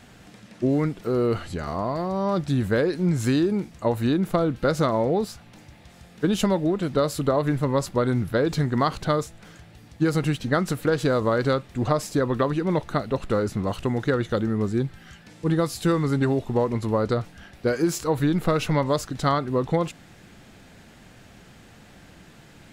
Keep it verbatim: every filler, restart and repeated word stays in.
Und, äh, ja, die Welten sehen auf jeden Fall besser aus. Finde ich schon mal gut, dass du da auf jeden Fall was bei den Welten gemacht hast. Hier ist natürlich die ganze Fläche erweitert. Du hast hier aber, glaube ich, immer noch... Doch, da ist ein Wachturm. Okay, habe ich gerade eben übersehen. Und die ganzen Türme sind hier hochgebaut und so weiter. Da ist auf jeden Fall schon mal was getan über Korn.